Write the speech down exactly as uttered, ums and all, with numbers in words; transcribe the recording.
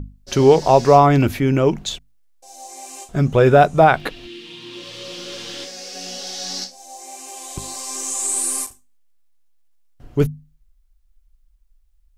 tool, I'll draw in a few notes and play that back. With